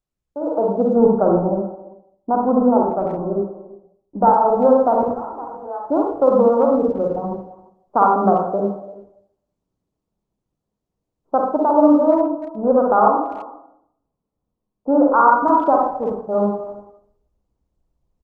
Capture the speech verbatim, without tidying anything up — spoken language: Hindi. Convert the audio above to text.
तो एग्जीक्यूट करेंगे। मैं पूरी हेल्प कर दूंगी। द आइडियल तरीका तो दोनों लिख लेता हूँ साथ में। सबसे पहले मुझे ये बताओ कि आप ना क्या पूछते हो,